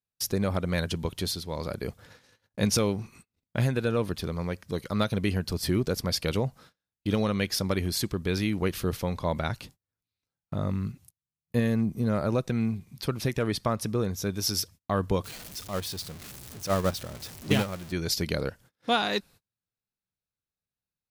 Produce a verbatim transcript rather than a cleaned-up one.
They know how to manage a book just as well as I do. And so I handed it over to them. I'm like, look, I'm not going to be here until two. That's my schedule. You don't want to make somebody who's super busy wait for a phone call back. Um, and, you know, I let them sort of take that responsibility and say, this is our book. It's our system. It's our restaurant. We yeah. know how to do this together. Well, it,